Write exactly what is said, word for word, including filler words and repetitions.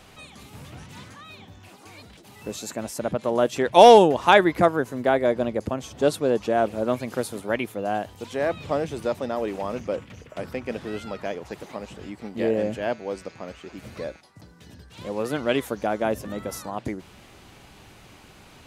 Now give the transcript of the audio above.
Chris just going to set up at the ledge here. Oh, high recovery from Gaga, going to get punched just with a jab. I don't think Chris was ready for that. The jab punish is definitely not what he wanted, but I think in a position like that, you'll take the punish that you can get, yeah. and jab was the punish that he could get. It wasn't ready for Gaga to make a sloppy